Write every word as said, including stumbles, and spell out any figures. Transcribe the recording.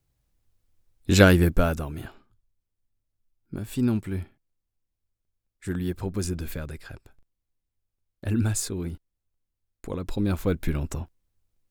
J'arrivais pas à dormir. Ma fille non plus. Je lui ai proposé de faire des crêpes. Elle m'a souri, pour la première fois depuis longtemps.